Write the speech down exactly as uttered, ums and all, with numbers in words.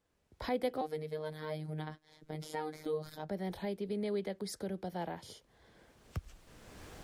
Paid â gofyn i fi lanhau hwnna, mae'n llawn llwch a byddai'n rhaid i fi newid a gwisgo rhywbeth arall.